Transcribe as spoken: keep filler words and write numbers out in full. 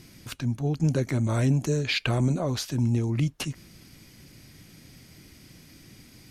auf dem Boden der Gemeinde stammen aus dem Neolithikum.